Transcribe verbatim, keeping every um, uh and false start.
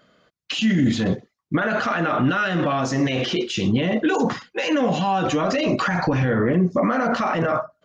cues and man are cutting up nine bars in their kitchen, yeah? Little, ain't no hard drugs, ain't crack or heroin, but man are cutting up